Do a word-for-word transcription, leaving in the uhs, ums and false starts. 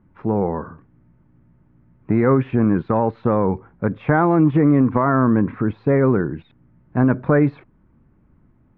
floor. The ocean is also a challenging environment for sailors and a place